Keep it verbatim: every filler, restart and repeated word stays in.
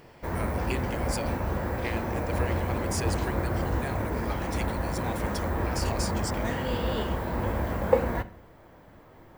uh, in Gaza, and at the very bottom it says, "Bring them home now, and we'll have to take you guys off until the last hostages get out."